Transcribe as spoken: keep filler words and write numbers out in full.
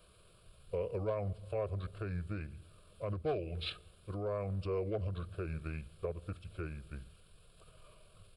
uh, around five hundred K E V and a bulge at around uh, one hundred K E V, down to fifty K E V.